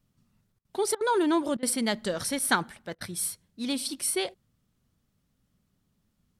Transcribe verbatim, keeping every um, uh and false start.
Concernant le nombre de sénateurs, c'est simple, Patrice. Il est fixé